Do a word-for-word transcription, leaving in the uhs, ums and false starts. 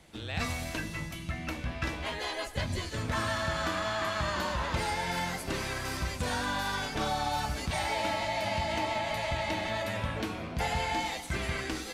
Left. And then a step to the right. As we return once again. Heads to the